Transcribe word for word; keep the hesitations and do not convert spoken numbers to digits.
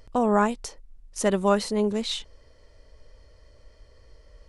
"All right," said a voice in English.